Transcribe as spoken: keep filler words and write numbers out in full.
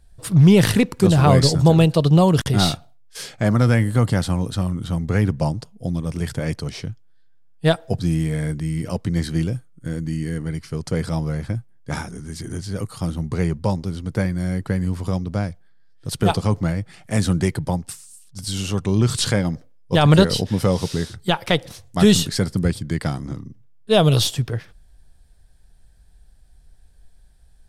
meer grip kunnen houden op het moment dat het nodig is. Ja. Hey, maar dan denk ik ook, ja, zo'n, zo'n, zo'n brede band onder dat lichte etosje. Ja. Op die, uh, die alpiniswielen, uh, die, uh, weet ik veel, twee gram wegen. Ja, dat is, dat is ook gewoon zo'n brede band. Dat is meteen, uh, ik weet niet hoeveel gram erbij. Dat speelt ja. toch ook mee. En zo'n dikke band, pff, het is een soort luchtscherm wat ja, maar ik, dat, uh, op mijn velg heb liggen. Ja, kijk. Maar dus, ik zet het een beetje dik aan. Ja, maar dat is super.